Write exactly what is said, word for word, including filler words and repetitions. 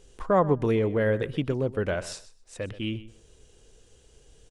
"Probably aware that he delivered us," said he.